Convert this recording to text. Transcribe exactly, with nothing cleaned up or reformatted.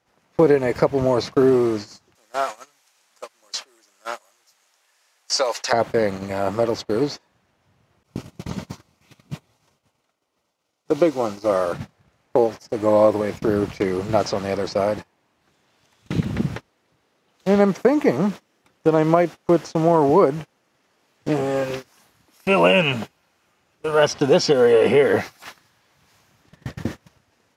put in a couple more screws in that one, a couple more screws in that one. Self-tapping uh, metal screws. The big ones are bolts that go all the way through to nuts on the other side. And I'm thinking that I might put some more wood and fill in the rest of this area here.